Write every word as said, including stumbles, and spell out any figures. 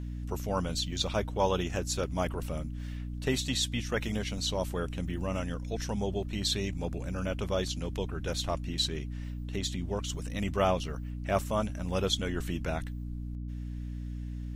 performance, use a high-quality headset microphone. Tasty speech recognition software can be run on your ultra-mobile P C, mobile internet device, notebook, or desktop P C. Tasty works with any browser. Have fun and let us know your feedback.